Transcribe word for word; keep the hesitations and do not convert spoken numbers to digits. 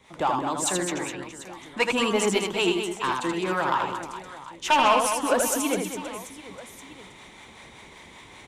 Abdominal surgery. The king visited Kate after he arrived. Charles, who acceded